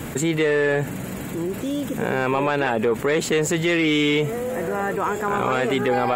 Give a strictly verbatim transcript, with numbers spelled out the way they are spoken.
Consider. Nanti kita uh, Mama nak ada operation surgery. Aduh, doakan Mama. Mama tidur dengan